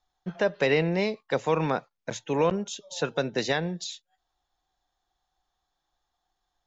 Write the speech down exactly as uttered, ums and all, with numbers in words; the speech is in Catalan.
Planta perenne que forma estolons serpentejants.